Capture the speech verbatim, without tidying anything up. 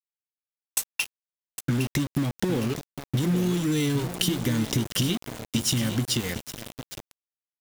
Lutic mapol ginongo yweyo ki gang ticgi i ceng abicel.